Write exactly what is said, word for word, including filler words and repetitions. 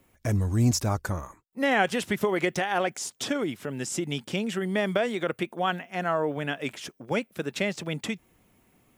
at marines dot com. Now, just before we get to Alex Toohey from the Sydney Kings, remember, you've got to pick one N R L winner each week for the chance to win two